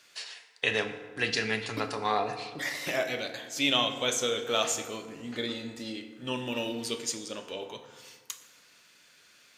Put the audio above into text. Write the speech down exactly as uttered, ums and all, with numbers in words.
ed è leggermente andato male. Eh, eh beh, sì, no, questo è il classico, gli ingredienti non monouso che si usano poco.